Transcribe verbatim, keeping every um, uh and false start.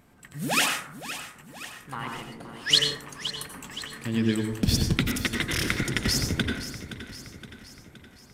Can you do?